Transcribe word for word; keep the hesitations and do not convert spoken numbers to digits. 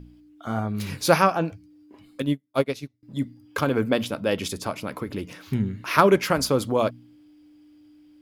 Um, so how and and you, I guess you you kind of had mentioned that there just to touch on that quickly. Hmm. How do transfers work?